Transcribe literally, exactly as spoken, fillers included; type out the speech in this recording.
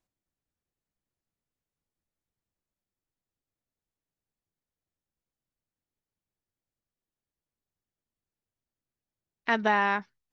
Ah bah,